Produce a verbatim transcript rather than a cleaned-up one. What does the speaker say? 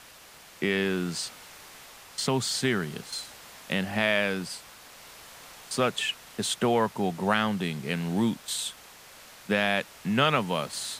is so serious and has such historical grounding and roots that none of us